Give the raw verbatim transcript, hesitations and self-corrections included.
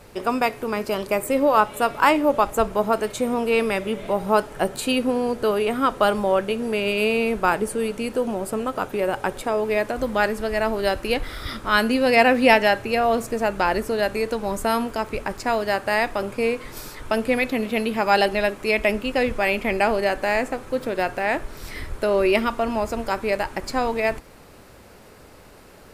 Welcome back to my channel. कैसे हो आप सब? आई होप आप सब बहुत अच्छे होंगे। मैं भी बहुत अच्छी हूँ। तो यहाँ पर मॉर्निंग में बारिश हुई थी तो मौसम ना काफ़ी ज़्यादा अच्छा हो गया था। तो बारिश वगैरह हो जाती है, आंधी वगैरह भी आ जाती है और उसके साथ बारिश हो जाती है तो मौसम काफ़ी अच्छा हो जाता है। पंखे पंखे में ठंडी ठंडी हवा लगने लगती है, टंकी का भी पानी ठंडा हो जाता है, सब कुछ हो जाता है। तो यहाँ पर मौसम काफ़ी ज़्यादा अच्छा हो गया था।